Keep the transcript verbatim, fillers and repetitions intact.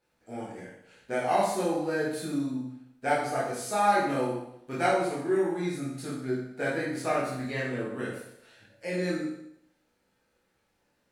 on there. That also led to, that was like a side note, but that was a real reason to that they decided to begin their rift. And then